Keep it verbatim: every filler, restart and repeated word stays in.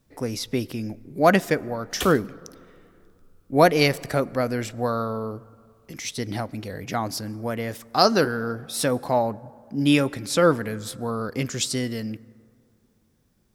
Speaking, what if it were true? What if the Koch brothers were interested in helping Gary Johnson? What if other so-called neoconservatives were interested in